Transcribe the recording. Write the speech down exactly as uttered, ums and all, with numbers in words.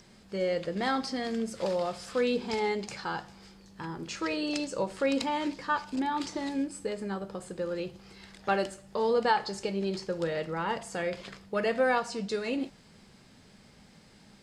they're the mountains or freehand cut um, trees or freehand cut mountains. There's another possibility. But it's all about just getting into the word, right? So whatever else you're doing,